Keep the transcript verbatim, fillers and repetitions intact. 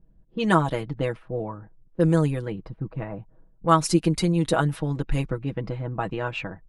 He nodded, therefore, familiarly to Fouquet, whilst he continued to unfold the paper given to him by the usher.